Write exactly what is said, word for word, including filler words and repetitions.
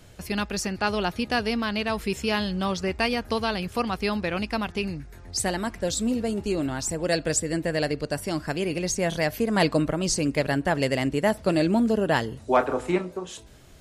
Ha presentado la cita de manera oficial. Nos detalla toda la información Verónica Martín. Salamac dos mil veintiuno, asegura el presidente de la Diputación, Javier Iglesias, reafirma el compromiso inquebrantable de la entidad con el mundo rural. cuatrocientos